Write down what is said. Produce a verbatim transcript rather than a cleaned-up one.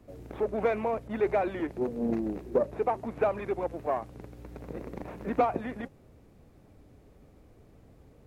Son gouvernement illégal lié. C'est pas coup de zame li de prend pouvoir. Li pas li